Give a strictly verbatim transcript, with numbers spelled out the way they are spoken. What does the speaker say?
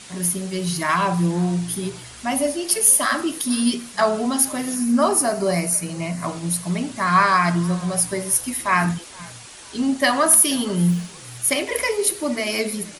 parecer invejável ou que, mas a gente sabe que algumas coisas nos adoecem, né? Alguns comentários, algumas coisas que fazem. Então, assim, sempre que a gente puder evitar